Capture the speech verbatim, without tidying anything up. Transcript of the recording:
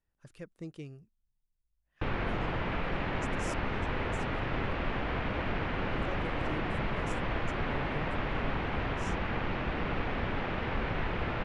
I've kept thinking, how really is this space?